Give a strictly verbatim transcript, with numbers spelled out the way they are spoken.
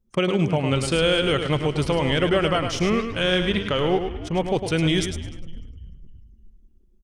For en omfavnelse Løken har fått i Stavanger, og Bjarne Berntsen eh, virker jo som har fått seg en ny